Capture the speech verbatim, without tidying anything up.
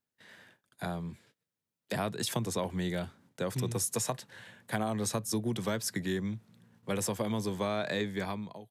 Ähm, ja, ich fand das auch mega, der Auftritt. Mhm. Das, das hat, keine Ahnung, das hat so gute Vibes gegeben, weil das auf einmal so war, ey, wir haben auch